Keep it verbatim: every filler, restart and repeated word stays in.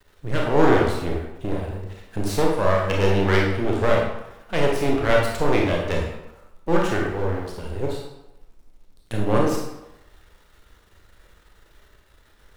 We have Orioles here, he added, and so far, at any rate, he was right. I had seen perhaps twenty that day. Orchard Orioles, that is. And once,